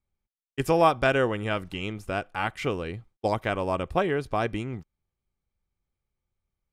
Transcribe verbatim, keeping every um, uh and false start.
it's a lot better when you have games that actually block out a lot of players by being